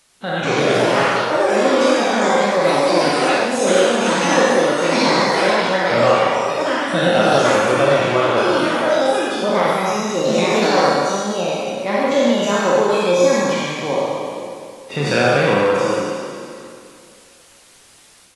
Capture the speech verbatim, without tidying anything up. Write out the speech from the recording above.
那你准备好了？那你打算选择当面说呢？我打算先简单介绍我的经验，然后正面讲我过去的项目成果。听起来很有逻辑。